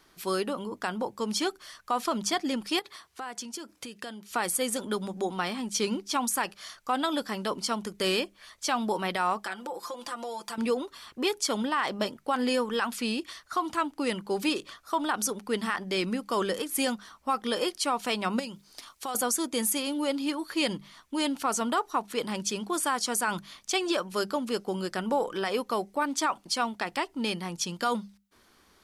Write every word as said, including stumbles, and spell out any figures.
Với đội ngũ cán bộ công chức có phẩm chất liêm khiết và chính trực thì cần phải xây dựng được một bộ máy hành chính trong sạch, có năng lực hành động trong thực tế. Trong bộ máy đó, cán bộ không tham ô, tham nhũng, biết chống lại bệnh quan liêu, lãng phí, không tham quyền cố vị, không lạm dụng quyền hạn để mưu cầu lợi ích riêng hoặc lợi ích cho phe nhóm mình. Phó giáo sư tiến sĩ Nguyễn Hữu Khiển, nguyên Phó Giám đốc Học viện Hành chính Quốc gia cho rằng trách nhiệm với công việc của người cán bộ là yêu cầu quan trọng trong cải cách nền hành chính công.